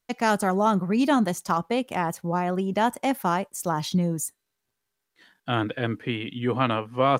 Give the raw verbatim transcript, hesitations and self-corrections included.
Check out our long read on this topic at yle.fi slash news. And M P Johanna Wath